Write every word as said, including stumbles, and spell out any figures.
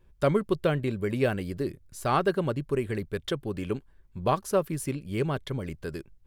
தமிழ்ப் புத்தாண்டில் வெளியான இது சாதக மதிப்புரைகளைப் பெற்ற போதிலும் பாக்ஸ் ஆஃபிஸில் ஏமாற்றம் அளித்தது.